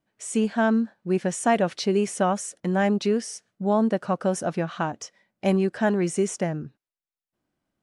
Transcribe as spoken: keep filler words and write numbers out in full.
Sea ham, with a side of chili sauce and lime juice, warm the cockles of your heart, and you can't resist them.